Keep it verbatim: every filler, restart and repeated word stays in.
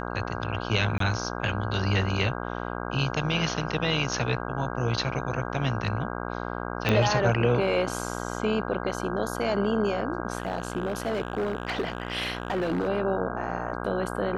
la tecnología más al mundo día a día. Y también es el tema de saber cómo aprovecharlo correctamente, ¿no? Saber Claro, sacarlo. porque sí, porque si no se alinean, o sea, si no se adecúan a, la- a lo nuevo, a todo esto de